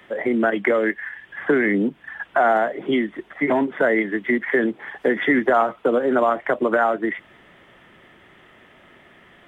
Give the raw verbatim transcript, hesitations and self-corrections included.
that he may go soon. Uh, his fiancée is Egyptian. Uh, she was asked in the last couple of hours if